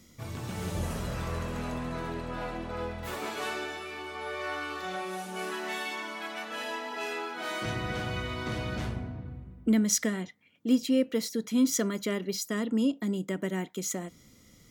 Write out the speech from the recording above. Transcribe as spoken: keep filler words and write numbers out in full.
नमस्कार, लीजिए प्रस्तुत हैं समाचार विस्तार में अनीता बरार के साथ।